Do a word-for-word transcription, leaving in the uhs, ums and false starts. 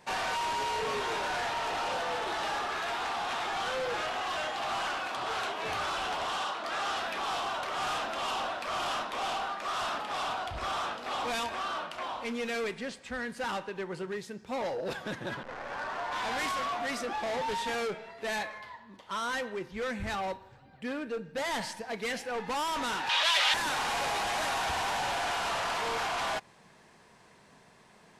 And you know, it just turns out that there was a recent poll, a recent, recent poll to show that I, with your help, do the best against Obama.